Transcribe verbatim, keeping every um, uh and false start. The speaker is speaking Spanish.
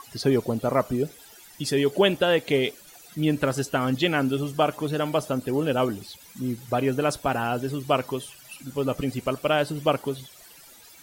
Entonces se dio cuenta rápido y se dio cuenta de que mientras estaban llenando esos barcos eran bastante vulnerables y varias de las paradas de esos barcos, pues la principal parada de esos barcos